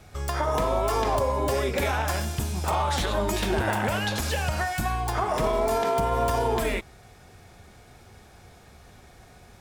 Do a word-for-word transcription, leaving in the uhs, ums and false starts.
Oh, we got possum tonight. Good job, Grandma. Oh, we